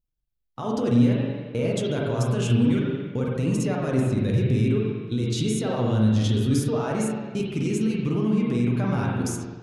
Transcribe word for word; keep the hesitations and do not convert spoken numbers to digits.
Autoria: Edio da Costa Júnior, Hortência Aparecida Ribeiro, Letícia Lauana de Jesus Soares e Crisley Bruno Ribeiro Camargos.